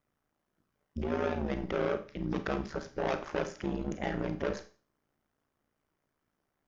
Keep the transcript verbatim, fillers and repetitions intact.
During winter, it becomes a spot for skiing and winter sports.